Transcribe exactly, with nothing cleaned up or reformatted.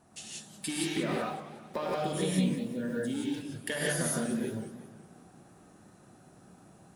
ਕੀਤਾ, ਪਰ ਤੁਸੀਂ ਰਣਜੀਤ ਕਹਿ ਸਕਦੇ ਹੋ।